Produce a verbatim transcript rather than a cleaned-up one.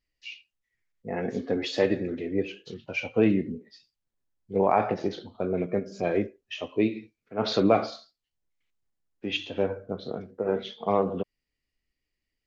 يعني أنت مش سعيد بن جبير، أنت شقي بن يزيد، اللي هو عكس اسمه، خلى مكان سعيد شقي في نفس اللحظة. مفيش تفاهم في نفس اللحظة. اه